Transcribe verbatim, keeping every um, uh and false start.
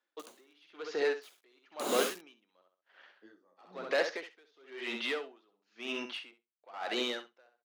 desde que você respeite uma dose mínima. Acontece que as pessoas hoje em dia usam vinte, quarenta,